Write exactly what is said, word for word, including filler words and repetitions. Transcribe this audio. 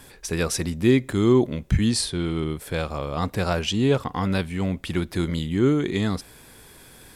C'est-à-dire, c'est l'idée qu'on puisse faire interagir un avion piloté au milieu et un